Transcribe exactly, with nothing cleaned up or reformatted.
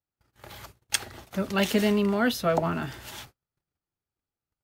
Don't like it anymore, so I want to